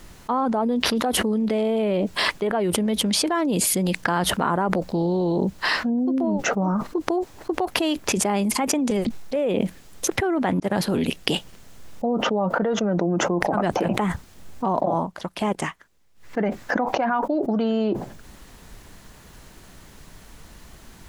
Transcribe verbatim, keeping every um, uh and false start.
아, 나는 둘 다 좋은데 내가 요즘에 좀 시간이 있으니까 좀 알아보고 음, 후보, 좋아. 후보, 후보 케이크 디자인 사진들을 투표로 만들어서 올릴게. 어, 좋아. 그래주면 너무 좋을 것 같아. 어떨까? 어, 어, 어, 그렇게 하자. 그래, 그렇게 하고 우리